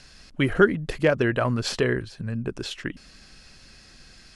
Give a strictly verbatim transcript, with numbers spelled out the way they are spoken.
We hurried together down the stairs and into the street.